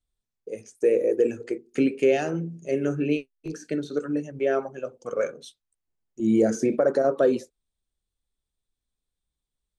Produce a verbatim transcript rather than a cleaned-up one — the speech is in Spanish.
este, de los que cliquean en los links que nosotros les enviamos en los correos. Y así para cada país.